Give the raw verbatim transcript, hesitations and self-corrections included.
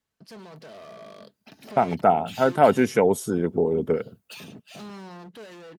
这么的放大，他他有去修饰过就对了。嗯，对对